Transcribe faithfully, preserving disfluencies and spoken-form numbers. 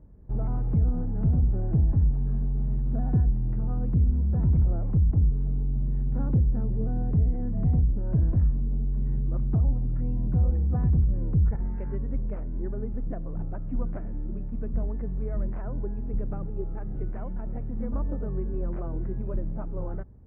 When you think about me, you touch yourself. I texted your mom, so don't leave me alone, cause you wouldn't stop blowing up.